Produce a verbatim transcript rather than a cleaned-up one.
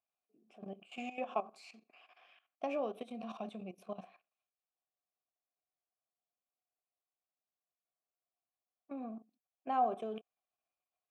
可能巨好吃，但是我最近都好久没做了。嗯，那我就